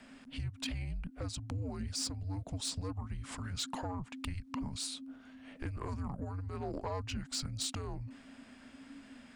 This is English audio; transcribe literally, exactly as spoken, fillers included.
He obtained as a boy some local celebrity for his carved gateposts and other ornamental objects in stone.